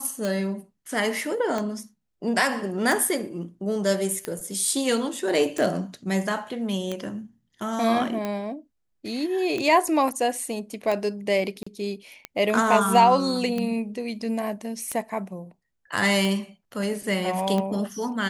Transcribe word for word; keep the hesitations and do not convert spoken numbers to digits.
Nossa, eu saio chorando. Na, na segunda vez que eu assisti, eu não chorei tanto, mas na primeira, ai, Aham. E, e as mortes assim, tipo a do Derek, que era um casal ah, lindo e do nada se acabou. é, pois é, fiquei Nossa. inconformada.